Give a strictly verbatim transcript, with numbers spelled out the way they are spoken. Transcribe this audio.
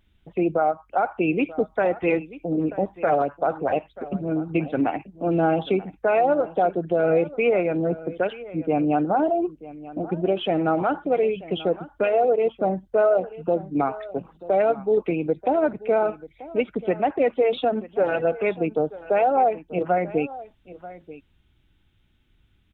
aktīvi izkustēties un uzspēlēt paslēpes digzamē. Un šī spēle tātad ir pieejama līdz pat sešpadsmitajam janvārim, un kas droši vien nav mazsvarīgi, ka šo spēli ir iespējams spēlēt bez maksas. Spēles būtība ir tāda, ka viss, kas ir nepieciešams, lai piedalītos spēlē, ir vajadzīgs. Ir vajadzīgs.